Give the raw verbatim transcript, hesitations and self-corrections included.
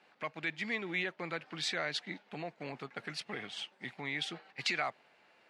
para poder diminuir a quantidade de policiais que tomam conta daqueles presos. E com isso, retirar